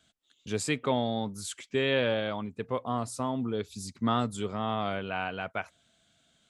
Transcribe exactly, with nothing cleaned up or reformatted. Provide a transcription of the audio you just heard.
Je sais qu'on discutait, euh, on n'était pas ensemble physiquement durant euh, la, la partie